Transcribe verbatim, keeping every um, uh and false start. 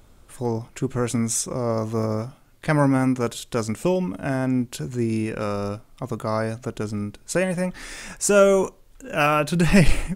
for two persons, uh, the cameraman that doesn't film and the uh, other guy that doesn't say anything. So uh, today